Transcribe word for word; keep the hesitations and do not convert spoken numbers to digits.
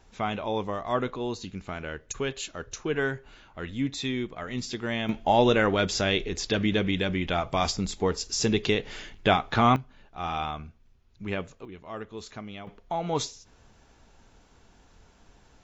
find all of our articles. You can find our Twitch, our Twitter, our YouTube, our Instagram, all at our website. It's w w w dot boston sports syndicate dot com. Um, we have we have articles coming out almost